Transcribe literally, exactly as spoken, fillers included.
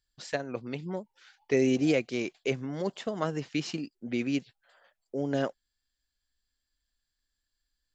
sean los mismos, te diría que es mucho más difícil vivir una